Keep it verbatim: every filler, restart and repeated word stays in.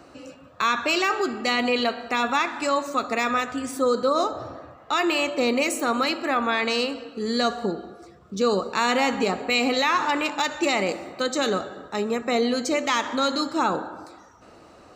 આપેલા મુદ્દાને લગતા વાક્યો ફકરામાંથી શોધો અને તેને સમય પ્રમાણે લખો। જો આરાધ્યા પહેલાં અને અત્યારે, તો ચલો અહીંયા પહેલું છે દાંતનો દુખાવો।